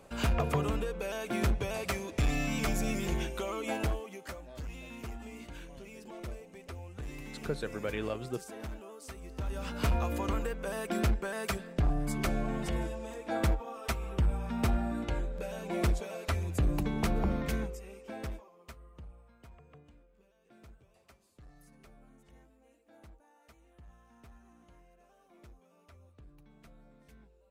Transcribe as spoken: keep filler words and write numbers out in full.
I put on the bag, you bag, you easy. Girl, you know you complete me. Please, my baby, don't leave. It's because everybody loves the. I put on the bag, you bag, you.